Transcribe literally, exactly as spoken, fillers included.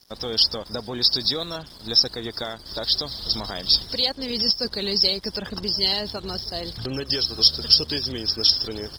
На тое, што даволі студзёна для сакавіка, так што змагаемся. Приятно видеть столько людей, которых объединяет одна цель. Надежда, что что-то изменится в нашей стране.